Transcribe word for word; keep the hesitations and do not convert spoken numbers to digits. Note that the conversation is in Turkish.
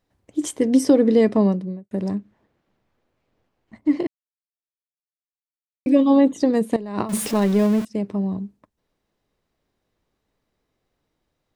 Hiç de bir soru bile yapamadım mesela. Trigonometri mesela asla geometri yapamam.